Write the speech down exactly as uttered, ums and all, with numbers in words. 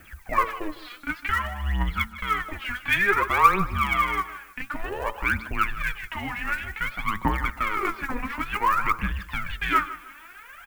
pour la France. Est-ce que vous êtes consulté à la base euh, et comment après pour réaliser les tutos, j'imagine que ça doit quand même être assez long de choisir euh, la playlist idéale.